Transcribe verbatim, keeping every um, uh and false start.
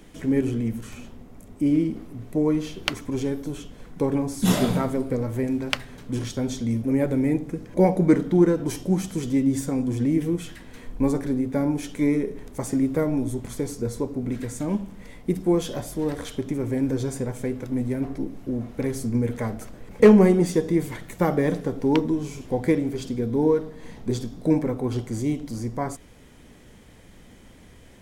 os primeiros livros e depois os projetos tornam-se sustentáveis pela venda dos restantes livros. Nomeadamente, com a cobertura dos custos de edição dos livros, nós acreditamos que facilitamos o processo da sua publicação e depois a sua respectiva venda já será feita mediante o preço do mercado. É uma iniciativa que está aberta a todos, qualquer investigador, desde que cumpra com os requisitos e passe